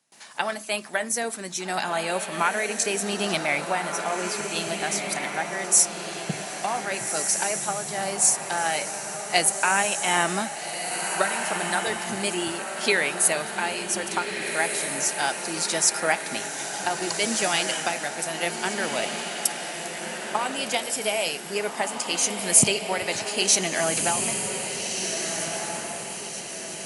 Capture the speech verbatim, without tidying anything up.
I want to thank Renzo from the Juneau L I O for moderating today's meeting, and Mary Gwen, as always, for being with us from Senate Records. All right, folks, I apologize uh, as I am running from another committee hearing, so if I start talking in directions, uh, please just correct me. Uh, we've been joined by Representative Underwood. On the agenda today, we have a presentation from the State Board of Education and Early Development.